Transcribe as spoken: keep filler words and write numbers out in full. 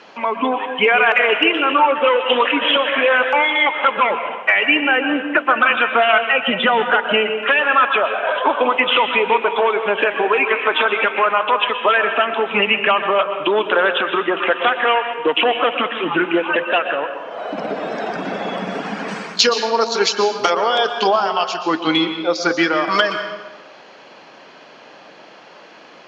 موضوع Chiara Edina Noza Lokomotiv Sofia Oktabov. Edina иската мрежата Еки Джалкаки. Край на матча. Локомотив София и Ботев Пловдив не се повериха, спечелиха по една точка. Валери Станков не ви казва до утре вече в другия спектакъл, до по-късно в другия спектакъл. Черноморец срещу Берое. Това е матча, който ни събира мен.